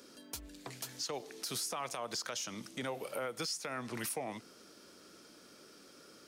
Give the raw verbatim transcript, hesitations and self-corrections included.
So, to start our discussion, you know, uh, this term reform